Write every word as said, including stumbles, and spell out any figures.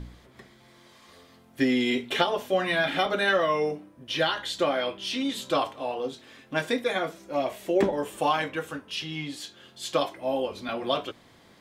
the California Habanero Jack style cheese stuffed olives, and I think they have uh, four or five different cheese stuffed olives, and I would love to